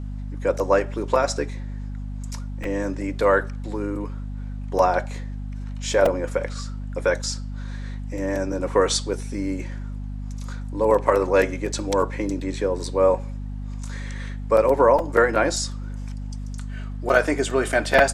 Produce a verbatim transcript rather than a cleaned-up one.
You've got the light blue plastic and the dark blue black shadowing effects effects and then of course with the lower part of the leg you get some more painting details as well. But overall, very nice. What I think is really fantastic